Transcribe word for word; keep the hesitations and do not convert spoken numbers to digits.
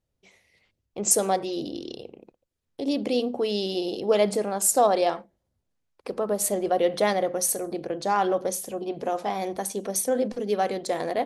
insomma, di i libri in cui vuoi leggere una storia, che poi può essere di vario genere, può essere un libro giallo, può essere un libro fantasy, può essere un libro di vario genere.